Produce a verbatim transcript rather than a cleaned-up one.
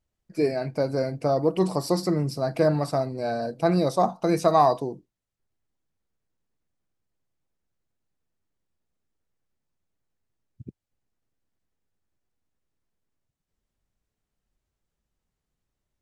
انت انت انت برضو اتخصصت من سنة كام مثلا؟ آه، تانية صح؟ تاني سنة على طول؟